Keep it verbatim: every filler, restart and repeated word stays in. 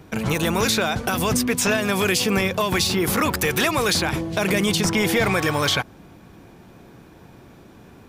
Не для малыша, а вот специально выращенные овощи и фрукты для малыша. Органические фермы для малыша.